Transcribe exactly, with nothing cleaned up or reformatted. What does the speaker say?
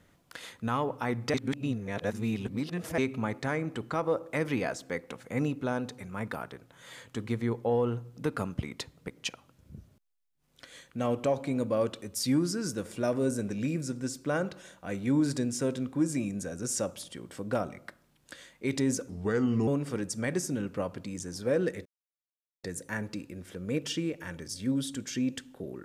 Now I definitely will will take my time to cover every aspect of any plant in my garden to give you all the complete picture. Now talking about its uses, the flowers and the leaves of this plant are used in certain cuisines as a substitute for garlic. It is well known for its medicinal properties as well. It is anti-inflammatory and is used to treat cold.